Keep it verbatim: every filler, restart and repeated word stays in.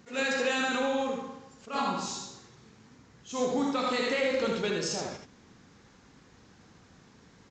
Luister naar mijn oor, Frans. Zo goed dat jij tijd kunt winnen, zeg.